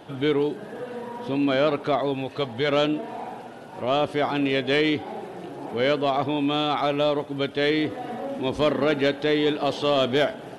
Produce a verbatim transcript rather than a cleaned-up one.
يكبر ثم يركع مكبرا رافعا يديه ويضعهما على ركبتيه مفرجتي الأصابع